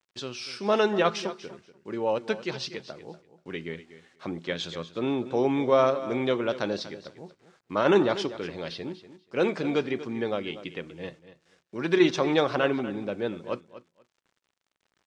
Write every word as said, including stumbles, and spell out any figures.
그래서 수많은 약속들, 우리와 어떻게 하시겠다고, 우리에게 함께 하셔서 어떤 도움과 능력을 나타내시겠다고 많은 약속들을 행하신 그런 근거들이 분명하게 있기 때문에 우리들이 정녕 하나님을 믿는다면